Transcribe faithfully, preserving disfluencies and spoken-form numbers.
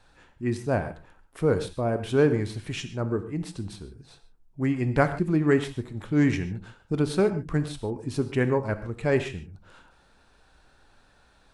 is that, first, by observing a sufficient number of instances, we inductively reach the conclusion that a certain principle is of general application,